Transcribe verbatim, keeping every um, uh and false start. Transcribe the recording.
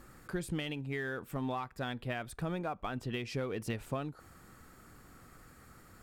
Chris Manning here from Locked On Cavs. Coming up on today's show, it's a fun